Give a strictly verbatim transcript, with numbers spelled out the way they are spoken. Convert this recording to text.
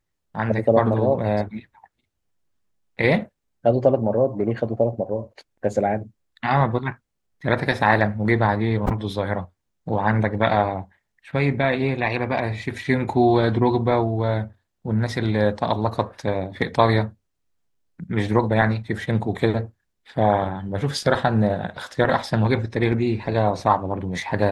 خدوا عندك ثلاث برضو مرات. آه ايه. خدوا ثلاث مرات، بيليه خدوا ثلاث مرات كاس العالم. اه بقول لك، ثلاثة كاس عالم وجي بعديه رونالدو الظاهرة. وعندك بقى شوية بقى ايه لعيبة بقى شيفشينكو ودروجبا و... والناس اللي تألقت آه، في إيطاليا. مش دروجبا يعني، شيفشينكو وكده. فبشوف الصراحة إن اختيار أحسن مهاجم في التاريخ دي حاجة صعبة برضو، مش حاجة